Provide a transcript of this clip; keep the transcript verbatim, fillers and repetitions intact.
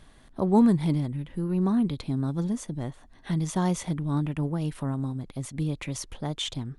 A woman had entered who reminded him of Elizabeth, and his eyes had wandered away for a moment as Beatrice pledged him.